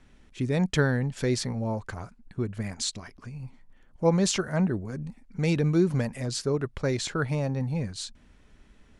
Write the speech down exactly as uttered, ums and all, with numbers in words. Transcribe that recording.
She then turned, facing Walcott, who advanced slightly, while Mister Underwood made a movement as though to place her hand in his.